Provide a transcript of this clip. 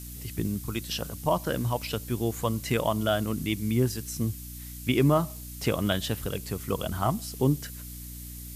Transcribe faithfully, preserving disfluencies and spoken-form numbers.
Ich bin politischer Reporter im Hauptstadtbüro von T-Online und neben mir sitzen, wie immer, T-Online-Chefredakteur Florian Harms und